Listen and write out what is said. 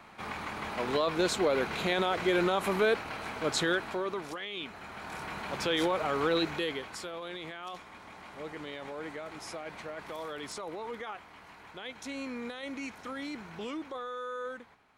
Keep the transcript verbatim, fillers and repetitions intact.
I love this weather, cannot get enough of it. Let's hear it for the rain. I'll tell you what, I really dig it. So anyhow, look at me, I've already gotten sidetracked already. So what we got? nineteen ninety-three Bluebird.